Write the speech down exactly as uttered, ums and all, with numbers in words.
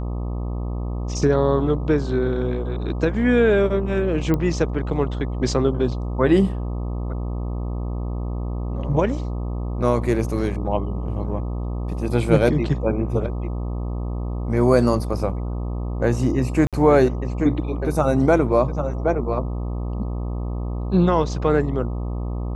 C'est un obèse. euh, T'as vu euh, J'ai oublié, il s'appelle comment le truc, mais c'est un obèse. Wally? Non. Wally? Non, ok, laisse tomber, je me rappelle. J'en vois. Putain, toi, je vais Ok, répéter. ok. Vas-y, je vais répéter. Mais ouais, non, c'est pas ça. Vas-y, est-ce que toi, est-ce que toi, c'est un animal ou pas? C'est un animal ou pas? Non, c'est pas un animal.